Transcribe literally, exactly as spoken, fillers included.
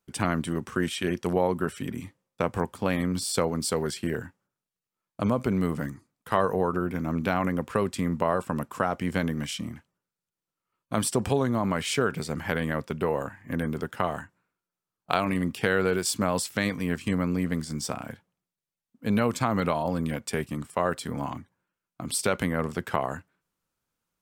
Time to appreciate the wall graffiti that proclaims so-and-so is here. I'm up and moving, car ordered, and I'm downing a protein bar from a crappy vending machine. I'm still pulling on my shirt as I'm heading out the door and into the car. I don't even care that it smells faintly of human leavings inside. In no time at all, and yet taking far too long, I'm stepping out of the car,